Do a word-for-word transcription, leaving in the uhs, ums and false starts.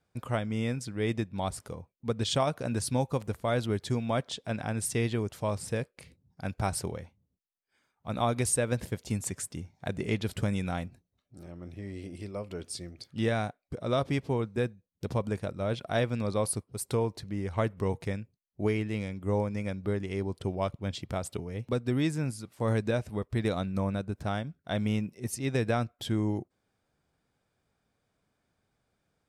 Crimeans raided Moscow, but the shock and the smoke of the fires were too much, and Anastasia would fall sick and pass away on August seventh, fifteen sixty, at the age of twenty-nine. Yeah, I mean, he he loved her, it seemed. Yeah, a lot of people did, the public at large. Ivan was also was told to be heartbroken, wailing and groaning and barely able to walk when she passed away. But the reasons for her death were pretty unknown at the time. I mean, it's either down to